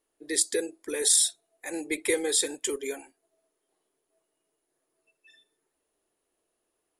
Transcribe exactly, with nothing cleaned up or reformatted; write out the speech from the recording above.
distant place and became a centurion.